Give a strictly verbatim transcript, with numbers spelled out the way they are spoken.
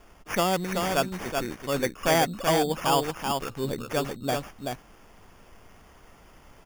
charming substitute for the crabbed old house house who had just left left.